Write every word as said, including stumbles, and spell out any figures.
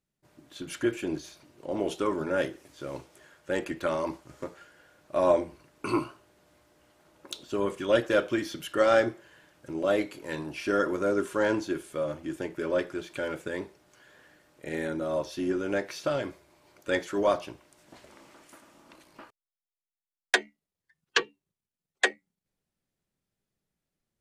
subscriptions almost overnight. So thank you, Tom. um, so if you like that, please subscribe and like and share it with other friends if uh, you think they like this kind of thing. And I'll see you the next time. Thanks for watching.